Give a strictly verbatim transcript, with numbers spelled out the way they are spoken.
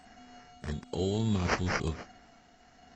and all muscles of